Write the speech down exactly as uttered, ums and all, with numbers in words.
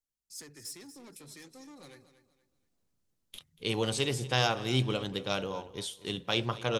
setecientos, ochocientos dólares. Eh, Buenos Aires está ridículamente caro. Es el país más caro